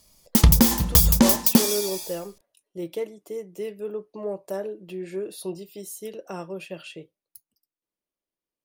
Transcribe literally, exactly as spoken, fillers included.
Toutefois, sur le long terme, les qualités développementales du jeu sont difficiles à rechercher.